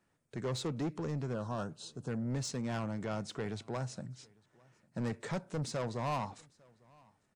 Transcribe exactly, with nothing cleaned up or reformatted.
to go so deeply into their hearts that they're missing out on God's greatest blessings. And they've cut themselves off